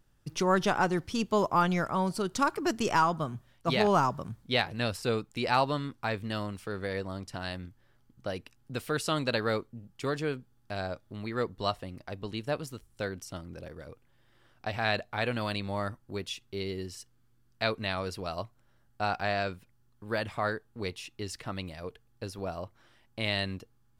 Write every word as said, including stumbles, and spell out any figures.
Georgia, other people, on your own. So talk about the album, the yeah. whole album. Yeah, no. So the album I've known for a very long time. Like the first song that I wrote, Georgia, uh, when we wrote Bluffing, I believe that was the third song that I wrote. I had I Don't Know Anymore, which is out now as well. Uh, I have Red Heart, which is coming out as well. And